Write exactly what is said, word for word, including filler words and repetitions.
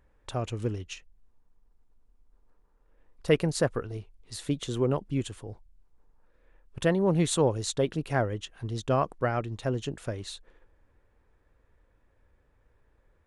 Tartar village. Taken separately, his features were not beautiful, but anyone who saw his stately carriage and his dark-browed, intelligent face